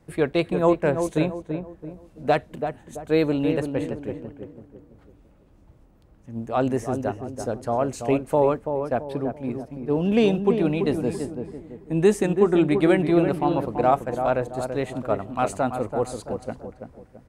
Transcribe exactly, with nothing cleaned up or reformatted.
If you are taking out a stream, that stray will need a special treatment. And all this is done. It's, it's all straightforward. It's absolutely the only input you need is this. And this input will be given to you in the form of a graph as far as distillation column, mass transfer course is concerned.